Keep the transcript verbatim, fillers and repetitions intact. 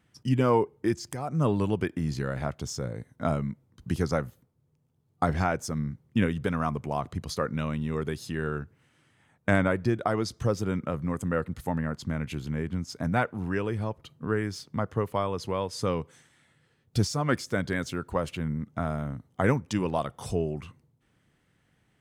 You know, it's gotten a little bit easier, I have to say, um, because I've I've had some, you know, you've been around the block, people start knowing you or they hear. And I did, I was president of North American Performing Arts Managers and Agents, and that really helped raise my profile as well. So to some extent, to answer your question, uh, I don't do a lot of cold